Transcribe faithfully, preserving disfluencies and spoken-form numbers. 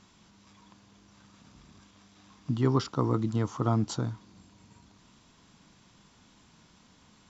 девушка в огне франция